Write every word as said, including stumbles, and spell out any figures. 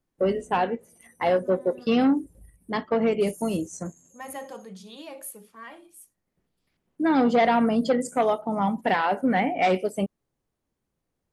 coisa, sabe? Aí eu tô um pouquinho na correria com isso. Mas é todo dia que você faz? Não, geralmente eles colocam lá um prazo, né? Aí você